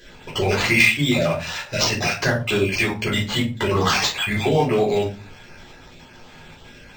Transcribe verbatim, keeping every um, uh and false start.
Quand on réfléchit à, à cette attaque géopolitique pour le reste du monde, on,